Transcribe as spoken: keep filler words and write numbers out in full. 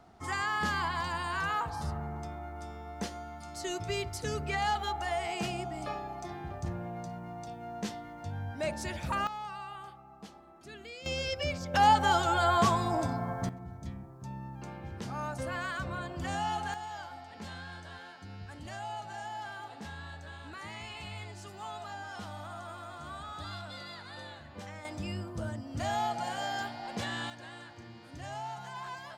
To be together, baby, makes it hard to leave each other alone. 'Cause I'm another, another, another, another man's woman, and you another, another, another